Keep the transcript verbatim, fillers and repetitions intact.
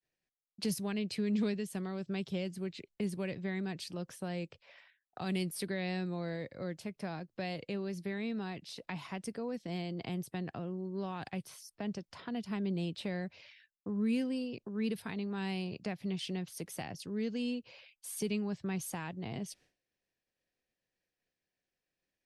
just wanted to enjoy the summer with my kids, which is what it very much looks like on Instagram or, or TikTok. But it was very much, I had to go within and spend a lot. I spent a ton of time in nature, really redefining my definition of success, really sitting with my sadness,